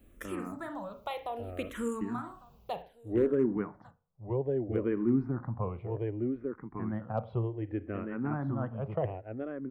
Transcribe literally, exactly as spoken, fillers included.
ผิวไปหมดไปตอนปิดเทอมมั้งแบบ Will they wilt? Will they will they lose their composure? Will they lose their composure? And they absolutely did not. And then I'm like, I tried. And then I'm